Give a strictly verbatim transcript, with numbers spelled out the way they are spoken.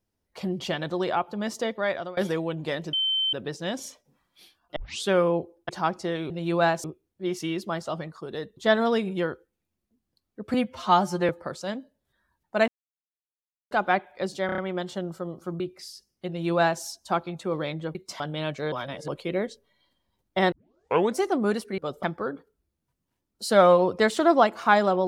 congenitally optimistic, right? Otherwise they wouldn't get into the business. So I talked to the U S V Cs, myself included. Generally, you're you're a pretty positive person. But I got back, as Jeremy mentioned, from, from weeks in the U S, talking to a range of fund managers, locators. And I would say the mood is pretty both tempered. So there's sort of like high level